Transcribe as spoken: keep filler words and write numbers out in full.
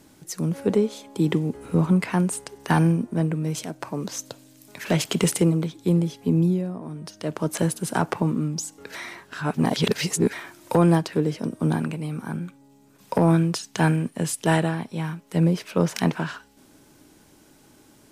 für dich, die du hören kannst, dann, wenn du Milch abpumpst. Vielleicht geht es dir nämlich ähnlich wie mir und der Prozess des Abpumpens unnatürlich und unangenehm an. Und dann ist leider ja der Milchfluss einfach